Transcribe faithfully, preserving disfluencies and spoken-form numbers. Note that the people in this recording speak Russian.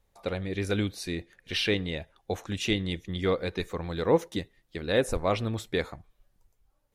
авторами резолюции решение о включении в нее этой формулировки является важным успехом.